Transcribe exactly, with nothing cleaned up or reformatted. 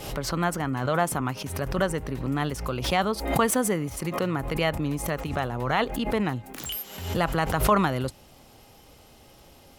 personas ganadoras a magistraturas de tribunales colegiados, juezas de distrito en materia administrativa, laboral y penal. La plataforma de los